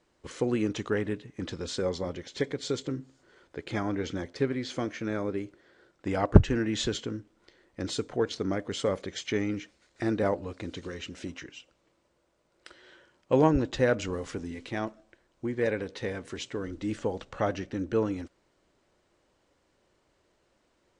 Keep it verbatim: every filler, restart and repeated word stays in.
fully integrated into the SalesLogix ticket system, the calendars and activities functionality, the opportunity system, and supports the Microsoft Exchange and Outlook integration features. Along the tabs row for the account, we've added a tab for storing default project and billing information.